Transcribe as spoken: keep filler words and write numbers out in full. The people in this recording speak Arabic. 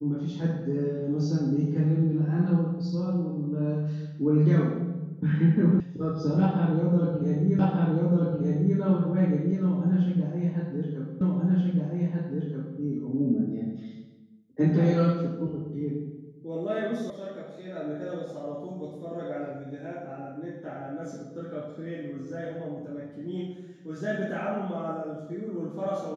وما فيش حد مثلًا بيكلمني، لأ أنا والاتصال وال والجو. فبصراحة رياضة جميلة رياضة جميلة وهواية جميلة، وأنا أشجّع أي حد يركب وأنا أشجّع أي حد يركب خيل عمومًا يعني. أنت إيه رأيك في ركوب الخيل؟ والله بُص، مش هاركب خيل قبل كده، بس على طول باتفرّج على فيديوهات على النت عن الناس اللي بتركب خيل، وإزاي هم متمكنين، وإزاي بيتعاملوا مع ال الخيول والفرس